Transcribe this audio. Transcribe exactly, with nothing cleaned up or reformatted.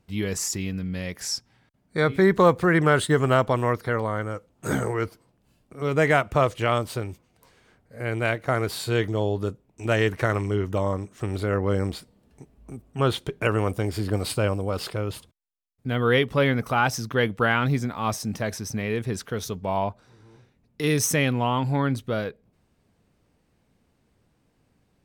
U S C in the mix. Yeah, people have pretty much given up on North Carolina with well, they got Puff Johnson, and that kind of signaled that they had kind of moved on from Zaire Williams. Most everyone thinks he's going to stay on the West Coast. Number eight player in the class is Greg Brown. He's an Austin, Texas native. His crystal ball mm-hmm. is saying Longhorns, but